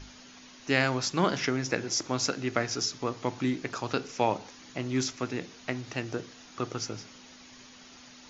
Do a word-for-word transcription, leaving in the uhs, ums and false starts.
There was no assurance that the sponsored devices were properly accounted for and used for their intended purposes.